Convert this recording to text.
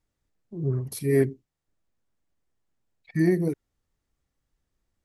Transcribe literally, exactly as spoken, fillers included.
हम्म, ये ठीक है।